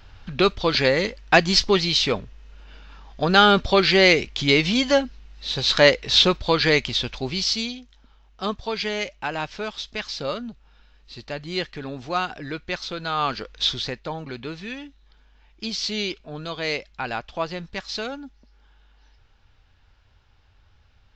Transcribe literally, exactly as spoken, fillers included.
de projet à disposition. On a un projet qui est vide, ce serait ce projet qui se trouve ici, un projet à la first person, c'est-à-dire que l'on voit le personnage sous cet angle de vue. Ici, on aurait à la troisième personne.